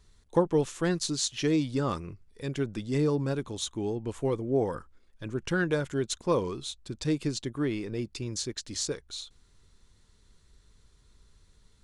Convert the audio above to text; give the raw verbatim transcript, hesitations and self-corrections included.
Corporal Francis J. Young entered the Yale Medical School before the war and returned after its close to take his degree in eighteen sixty-six.